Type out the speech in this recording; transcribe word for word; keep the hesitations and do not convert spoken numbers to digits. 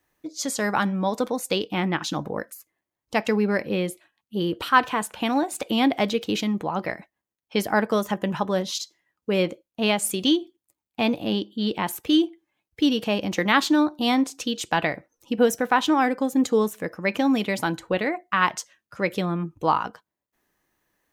to serve on multiple state and national boards. Doctor Weber is a podcast panelist and education blogger. His articles have been published with A S C D, N A E S P, P D K International, and Teach Better. He posts professional articles and tools for curriculum leaders on Twitter at Curriculum Blog.